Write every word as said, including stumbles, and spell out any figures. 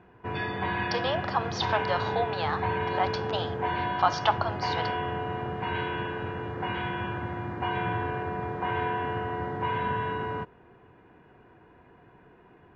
The name comes from the Holmia, the Latin name for Stockholm, Sweden.